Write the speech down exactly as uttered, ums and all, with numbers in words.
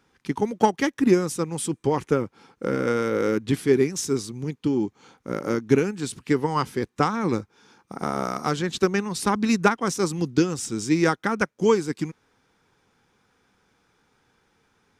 que como qualquer criança não suporta uh, diferenças muito uh, grandes, porque vão afetá-la, uh, a gente também não sabe lidar com essas mudanças, e a cada coisa que